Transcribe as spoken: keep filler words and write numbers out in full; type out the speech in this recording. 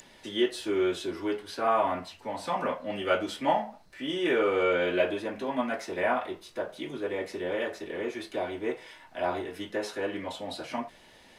Essayer de se, se jouer tout ça un petit coup ensemble, on y va doucement, puis euh, la deuxième tourne on accélère, et petit à petit vous allez accélérer, accélérer jusqu'à arriver à la vitesse réelle du morceau en sachant